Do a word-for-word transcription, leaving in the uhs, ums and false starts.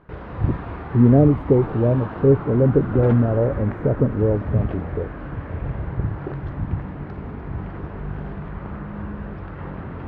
The United States won its first Olympic gold medal and second World Championship.